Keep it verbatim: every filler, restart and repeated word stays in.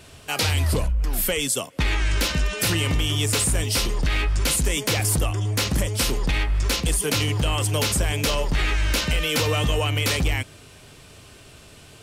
A bankrupt, phase up. Free and me is essential. Stay gassed up, petrol. It's a new dance, no tango. Anywhere I go, I meet a gang.